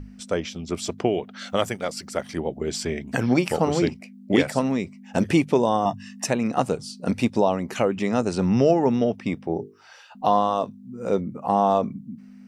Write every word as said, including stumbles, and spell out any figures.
stations of support. And I think that's exactly what we're seeing. And week on week, week yes. on week. And people are telling others, and people are encouraging others. And more and more people are, uh, are